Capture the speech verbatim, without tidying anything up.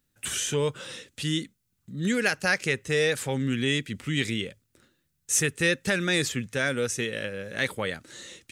tout ça. Puis mieux l'attaque était formulée, puis plus il riait. C'était tellement insultant, là, c'est euh, incroyable.